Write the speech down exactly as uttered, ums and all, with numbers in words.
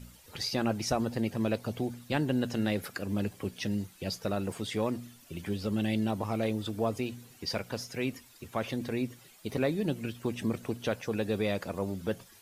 ክርስቲያን አዲስ ዓመትን የተመለከቱ የአንድነትና የፍቅር መልእክቶችን ያስተላልፉ ሲሆን የልጆች ዘመናዊና ባህላዊ ውዝዋዜ፣ የሰርከስ ትርኢት፣ የፋሽን ትርኢት፣ የተለያዩ ንግድ ድርጅቶች ምርቶቻቸውን ለገበያ ያቀረቡበት